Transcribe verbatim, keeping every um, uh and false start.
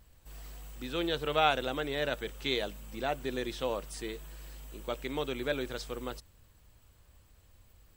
Bisogna trovare la maniera perché, al di là delle risorse, in qualche modo il livello di trasformazione